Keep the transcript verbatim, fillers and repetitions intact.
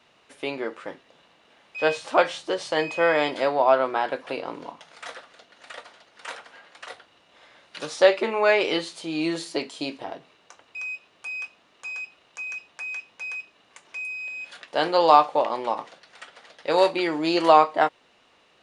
fingerprint. Just touch the center and it will automatically unlock. The second way is to use the keypad. Then the lock will unlock. It will be re-locked after.